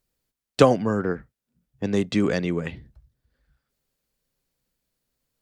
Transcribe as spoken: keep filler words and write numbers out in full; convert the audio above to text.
Don't murder. And they do anyway.